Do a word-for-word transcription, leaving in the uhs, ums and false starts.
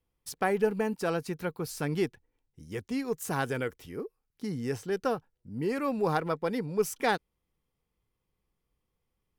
Spider-Man चलचित्रको सङ्गीत यति उत्साहजनक थियो कि यसले त मेरो मुहारमा पनि मुस्कान